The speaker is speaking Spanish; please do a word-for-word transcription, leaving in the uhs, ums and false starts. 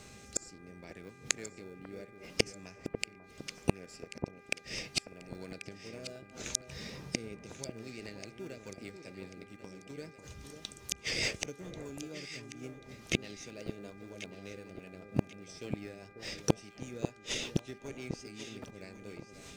Sin embargo, creo que Bolívar es más que Universidad Católica. Hizo una muy buena temporada, eh, te juegan muy bien en la altura, porque ellos también son equipos de altura. Pero creo que Bolívar también finalizó el año de una muy buena manera, de una manera muy sólida, positiva, que puede seguir mejorando y